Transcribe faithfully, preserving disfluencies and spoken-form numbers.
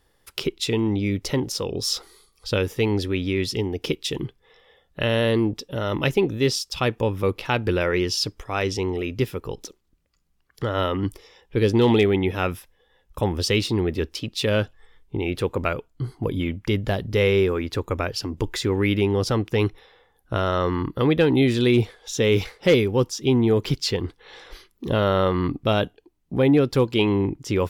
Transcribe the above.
kitchen utensils, so things we use in the kitchen. And um, I think this type of vocabulary is surprisingly difficult. Um, because normally when you have conversation with your teacher, you know, you talk about what you did that day, or you talk about some books you're reading or something. Um, and we don't usually say, hey, what's in your kitchen? Um, but when you're talking to your